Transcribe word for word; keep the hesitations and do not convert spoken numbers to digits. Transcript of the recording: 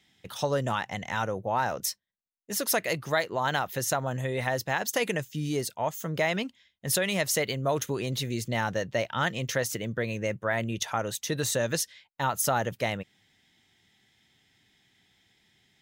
like Hollow Knight and Outer Wilds. This looks like a great lineup for someone who has perhaps taken a few years off from gaming, and Sony have said in multiple interviews now that they aren't interested in bringing their brand new titles to the service outside of gaming.